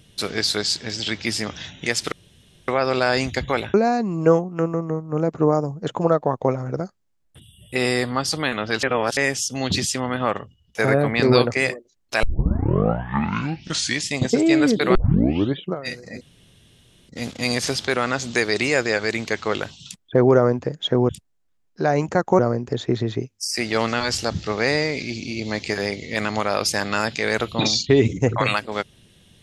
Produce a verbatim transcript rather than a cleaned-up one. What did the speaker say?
Eso, eso es, es riquísimo. ¿Y has probado la Inca Cola? Hola, no, no, no, no, no la he probado. Es como una Coca-Cola, ¿verdad? Eh, más o menos, el cero es muchísimo mejor. Te Ah, qué recomiendo bueno. que tal, sí, sí, en esas tiendas Sí, sí, peruanas, eso la eh, veré. en, en esas peruanas debería de haber Inca Cola. Seguramente, seguro. La Inca Cola, seguramente, sí, sí, sí. Sí, yo una vez la probé y, y me quedé enamorado. O sea, nada que ver con, Sí. con la Coca-Cola.